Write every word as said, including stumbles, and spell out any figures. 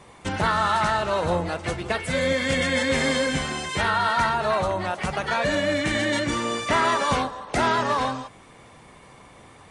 太郎が飛び立つ、太郎が戦う。